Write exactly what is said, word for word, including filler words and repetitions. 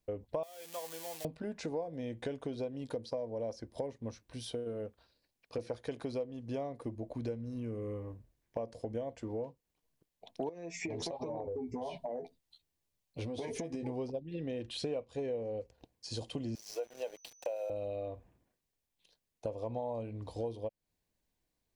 Euh, pas énormément non plus, tu vois, mais quelques amis comme ça, voilà, c'est proche. Moi, je suis plus, euh, je préfère quelques amis bien que beaucoup d'amis euh, pas trop bien, tu vois. Ouais, je suis Donc ça, exactement euh, comme je me toi. suis, Ouais. je me suis Ouais, fait des exactement. nouveaux amis, mais tu sais, après, euh, c'est surtout les amis avec qui t'as, t'as vraiment une grosse relation.